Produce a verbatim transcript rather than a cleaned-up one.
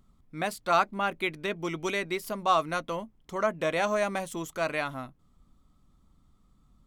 ਮੈਂ stock market ਦੇ ਬੁਲਬੁਲੇ ਦੀ ਸੰਭਾਵਨਾ ਤੋਂ ਥੋੜ੍ਹਾ ਡਰਿਆ ਹੋਇਆ ਮਹਿਸੂਸ ਕਰ ਰਿਹਾ ਹਾਂ।